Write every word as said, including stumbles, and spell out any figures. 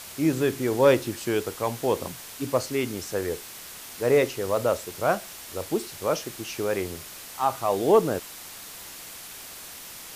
и запивайте все это компотом. И последний совет. Горячая вода с утра запустит ваше пищеварение, а холодная